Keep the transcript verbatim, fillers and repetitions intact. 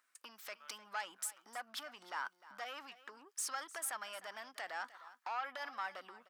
Infecting wipes ಲಭ್ಯವಿಲ್ಲ. ದಯವಿಟ್ಟು ಸ್ವಲ್ಪ ಸಮಯದ ನಂತರ ಆರ್ಡರ್ ಮಾಡಲು